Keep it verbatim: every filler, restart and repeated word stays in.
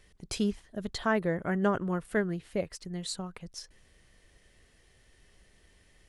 The teeth of a tiger are not more firmly fixed in their sockets.